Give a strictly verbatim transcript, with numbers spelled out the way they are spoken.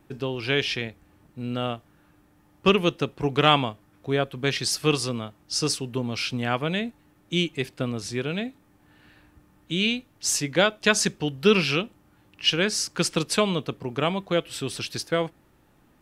се дължеше на първата програма, която беше свързана с одомашняване и евтаназиране, и сега тя се поддържа чрез кастрационната програма, която се осъществява